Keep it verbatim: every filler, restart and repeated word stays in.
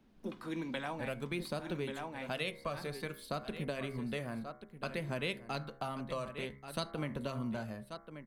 Rugby ਸੱਤ ਵਿੱਚ ਹਰੇਕ ਪਾਸੇ ਸਿਰਫ ਸੱਤ ਖਿਡਾਰੀ ਹੁੰਦੇ ਹਨ ਅਤੇ ਹਰੇਕ ਅੱਧ ਆਮ ਤੌਰ ਤੇ ਸੱਤ ਮਿੰਟ ਦਾ ਹੁੰਦਾ ਹੈ।